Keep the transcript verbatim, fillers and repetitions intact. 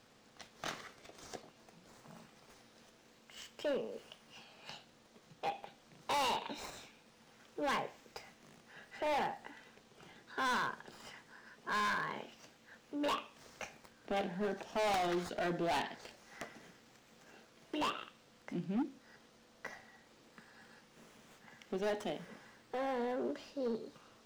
Stink. Ass. Right. Hair. Horse. Eyes. Black. But her paws are black. Black. Mm-hmm. What does that say? Um, P.